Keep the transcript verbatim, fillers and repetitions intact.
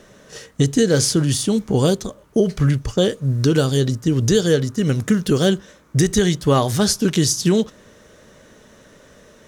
était la solution pour être au plus près de la réalité ou des réalités même culturelles des territoires. Vaste question.